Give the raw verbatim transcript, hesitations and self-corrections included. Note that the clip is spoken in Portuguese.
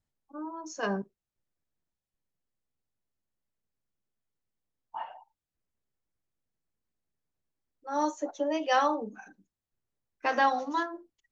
Nossa, nossa, que legal. Cada uma.